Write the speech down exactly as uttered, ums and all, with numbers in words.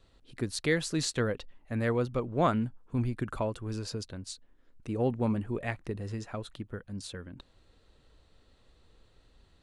He could scarcely stir it, and there was but one whom he could call to his assistance, the old woman who acted as his housekeeper and servant.